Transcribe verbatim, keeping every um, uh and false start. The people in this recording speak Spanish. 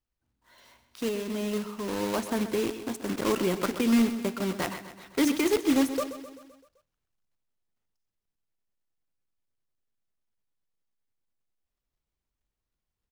que me dejó bastante, bastante aburrida porque necesité contar. Pero si quieres empiezas tú.